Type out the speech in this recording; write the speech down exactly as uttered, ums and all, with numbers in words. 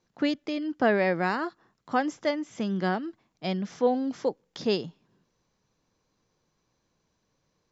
Quentin Pereira, Constance Singam and Foong Fook Kay